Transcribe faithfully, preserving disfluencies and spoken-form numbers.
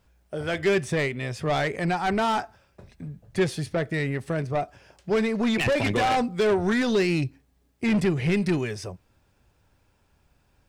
the good Satanists, right? And I'm not disrespecting any of your friends, but when when you break it down, they're really into Hinduism.